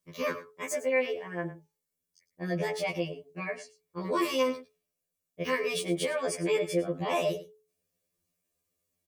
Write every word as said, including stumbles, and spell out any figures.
Yeah, that's a very um, uh, gut-checking verse. On one hand, the congregation in general is commanded to obey